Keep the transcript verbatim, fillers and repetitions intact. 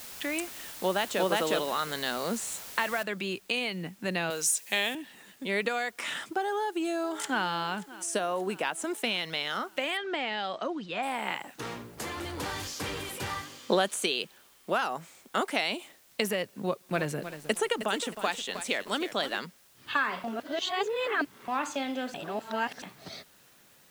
Well, that joke well, that was a joke. little on the nose. I'd rather be in the nose. Huh? You're a dork, but I love you. Aw. So we got some fan mail. Fan mail. Oh, yeah. Let's see. Well, okay. Is it, what, what is it? What is it? It's like a it's bunch like a of bunch questions. questions. Here, let me play them. Hi.